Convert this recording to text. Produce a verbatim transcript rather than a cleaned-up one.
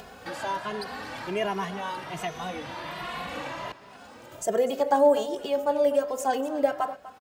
Misalkan ini ranahnya S M A gitu. Seperti diketahui, event Liga Futsal ini mendapat